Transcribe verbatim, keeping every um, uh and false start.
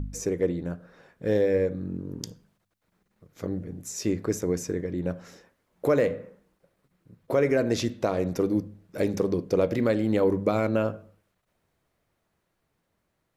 essere carina. Ehm, fammi pens- sì, questa può essere carina. Qual è, quale grande città ha introdu- ha introdotto la prima linea urbana